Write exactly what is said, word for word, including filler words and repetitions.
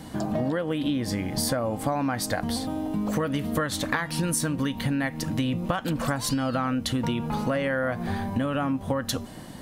really easy, so follow my steps. For the first action, simply connect the button press node on to the player node on port